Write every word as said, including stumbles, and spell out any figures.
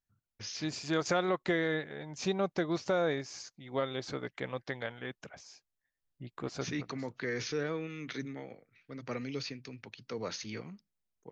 Sí, sí, sí, o sea, lo que en sí no te gusta es igual eso de que no tengan letras y cosas Sí, por eso. como que sea un ritmo, bueno, para mí lo siento un poquito vacío,